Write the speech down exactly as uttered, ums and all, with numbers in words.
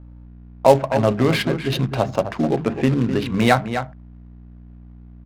Auf einer durchschnittlichen Tastatur befinden sich mehr